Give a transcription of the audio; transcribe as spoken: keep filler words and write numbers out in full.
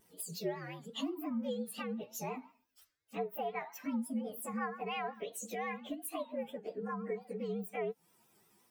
It's dry, depends on the temperature. I would say about twenty minutes to half an hour for it to dry. It can take a little bit longer if the moon's very